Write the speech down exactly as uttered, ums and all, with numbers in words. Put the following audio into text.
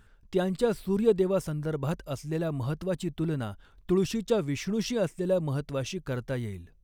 त्यांच्या सूर्यदेवासंदर्भात असलेल्या महत्त्वाची तुलना तुळशीच्या विष्णूशी असलेल्या महत्त्वाशी करता येईल.